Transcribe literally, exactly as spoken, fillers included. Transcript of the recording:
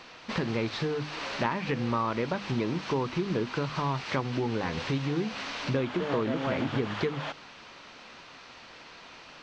Thần ngày xưa đã rình mò để bắt những cô thiếu nữ cơ ho trong buôn làng phía dưới, nơi chúng tôi lúc nãy dừng chân.